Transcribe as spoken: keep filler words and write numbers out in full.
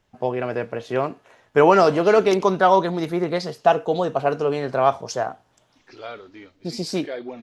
tampoco quiero meter presión. Pero bueno, yo creo que he encontrado algo que es muy difícil, que es estar cómodo y pasártelo bien en el trabajo, o sea... Claro, tío. Sí, sí, sí. Que hay buen